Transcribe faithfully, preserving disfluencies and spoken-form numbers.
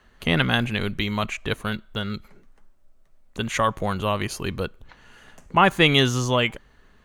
Can't imagine it would be much different than than Sharp Horns, obviously, but my thing is, is like,